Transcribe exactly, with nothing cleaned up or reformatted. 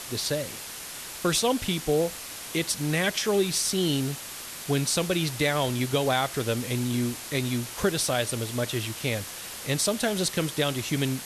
to say. For some people, it's naturally seen when somebody's down, you go after them and you and you criticize them as much as you can. And sometimes this comes down to human